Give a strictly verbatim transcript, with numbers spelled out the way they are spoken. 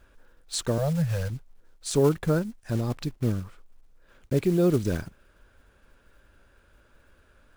Scar on the head, sword cut, and optic nerve. Make a note of that.